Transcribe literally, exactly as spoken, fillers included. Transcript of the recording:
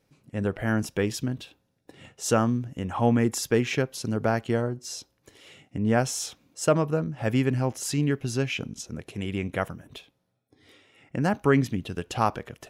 in their parents' basement, some in homemade spaceships in their backyards, and yes, some of them have even held senior positions in the Canadian government. And that brings me to the topic of